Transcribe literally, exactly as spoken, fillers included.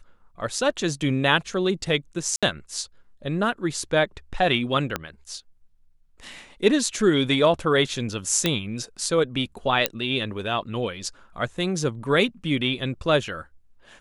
are such as do naturally take the sense and not respect petty wonderments. It is true the alterations of scenes, so it be quietly and without noise, are things of great beauty and pleasure.